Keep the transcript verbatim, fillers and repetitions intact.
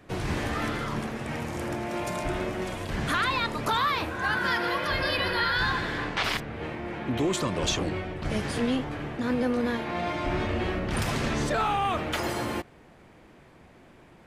早く来い。パパどこにいるの？どうしたんだショーン。別に何でもない。ショーン。